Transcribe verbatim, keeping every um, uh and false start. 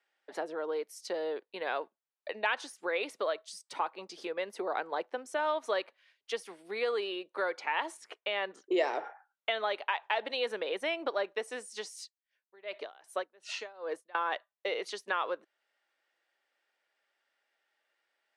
as it relates to, you know, not just race, but like just talking to humans who are unlike themselves, like just really grotesque. And yeah. And like, I, Ebony is amazing, but like, this is just ridiculous. Like this show is not, it's just not what